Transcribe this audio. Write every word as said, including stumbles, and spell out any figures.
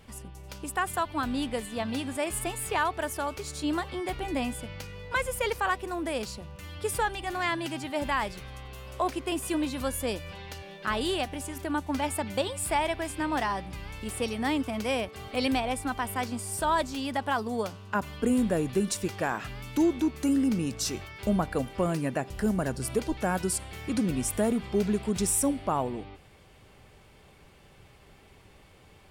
Estar só com amigas e amigos é essencial para sua autoestima e independência. Mas e se ele falar que não deixa? Que sua amiga não é amiga de verdade? Ou que tem ciúmes de você? Aí é preciso ter uma conversa bem séria com esse namorado. E se ele não entender, ele merece uma passagem só de ida pra lua. Aprenda a identificar. Tudo tem limite. Uma campanha da Câmara dos Deputados e do Ministério Público de São Paulo.